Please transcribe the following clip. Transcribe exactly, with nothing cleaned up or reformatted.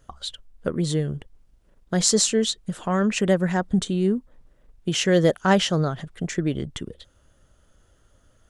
paused, but resumed. My sisters, if harm should ever happen to you, be sure that I shall not have contributed to it.